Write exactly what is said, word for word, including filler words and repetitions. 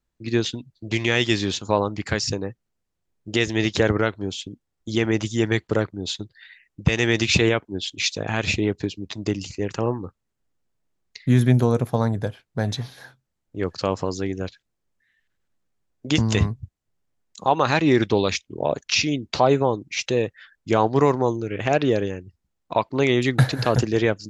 Gidiyorsun dünyayı geziyorsun falan birkaç sene. Gezmedik yer bırakmıyorsun. Yemedik yemek bırakmıyorsun. Denemedik şey yapmıyorsun. İşte her şeyi yapıyorsun. Bütün delilikleri, tamam mı? yüz bin doları falan gider bence. Yok, daha fazla gider. Gitti. Hmm. Ama her yeri dolaştı. Aa, Çin, Tayvan, işte yağmur ormanları, her yer yani. Aklına gelecek bütün tatilleri yaptın.